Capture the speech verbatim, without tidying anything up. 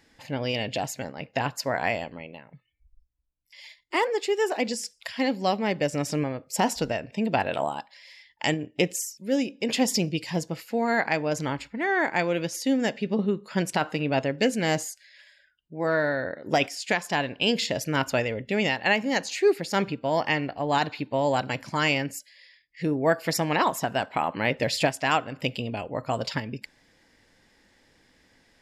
definitely an adjustment. Like that's where I am right now. And the truth is I just kind of love my business and I'm obsessed with it and think about it a lot. And it's really interesting because before I was an entrepreneur, I would have assumed that people who couldn't stop thinking about their business were like stressed out and anxious, and that's why they were doing that. And I think that's true for some people, and a lot of people, a lot of my clients who work for someone else have that problem, right? They're stressed out and thinking about work all the time.